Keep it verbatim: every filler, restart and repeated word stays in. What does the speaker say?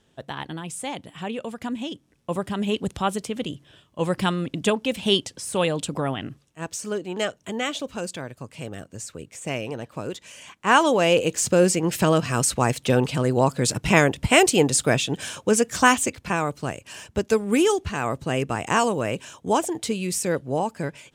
about that. And I said, how do you overcome hate? Overcome hate with positivity. Overcome, don't give hate soil to grow in. Absolutely. Now, a National Post article came out this week saying, and I quote, Alloway exposing fellow housewife Joan Kelly Walker's apparent panty indiscretion was a classic power play. But the real power play by Alloway wasn't to usurp Walker.